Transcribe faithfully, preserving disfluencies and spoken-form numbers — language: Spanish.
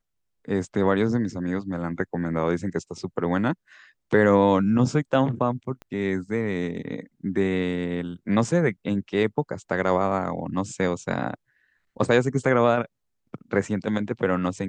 Este, varios de mis amigos me la han recomendado, dicen que está súper buena, pero no soy tan fan porque es de, de, no sé de en qué época está grabada o no sé, o sea, o sea, ya sé que está grabada recientemente, pero no sé